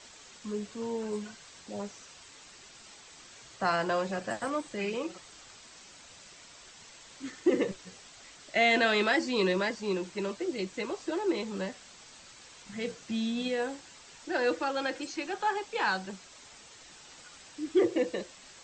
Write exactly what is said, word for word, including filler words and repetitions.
Muito. Nossa. Tá, não, já até anotei. É, não, imagino, imagino, porque não tem jeito, você emociona mesmo, né? Arrepia. Não, eu falando aqui, chega, eu tô arrepiada.